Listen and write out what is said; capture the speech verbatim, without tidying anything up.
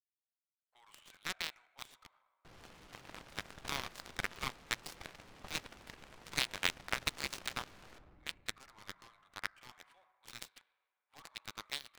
kursuse läbinu oskab. mitte kõrvale kalduda reklaami fookusest, vormitada pilt